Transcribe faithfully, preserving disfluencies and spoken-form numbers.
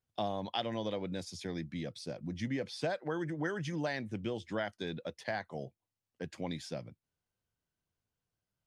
um, I don't know that I would necessarily be upset. Would you be upset? Where would you where would you land if the Bills drafted a tackle at twenty-seven?